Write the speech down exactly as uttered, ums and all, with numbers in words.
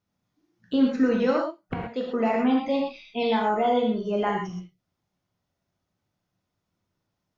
Influyó particularmente en la obra de Miguel Ángel.